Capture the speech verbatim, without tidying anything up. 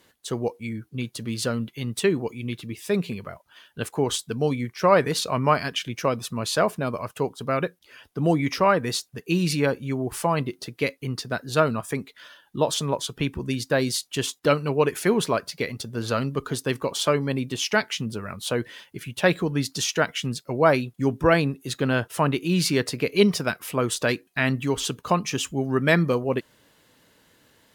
to what you need to be zoned into, what you need to be thinking about. And of course, the more you try this, I might actually try this myself now that I've talked about it. The more you try this, the easier you will find it to get into that zone. I think lots and lots of people these days just don't know what it feels like to get into the zone because they've got so many distractions around. So if you take all these distractions away, your brain is going to find it easier to get into that flow state, and your subconscious will remember what it